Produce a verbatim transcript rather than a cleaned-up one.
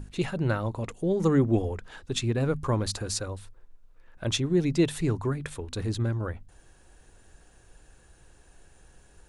She had now got all the reward that she had ever promised herself, and she really did feel grateful to his memory.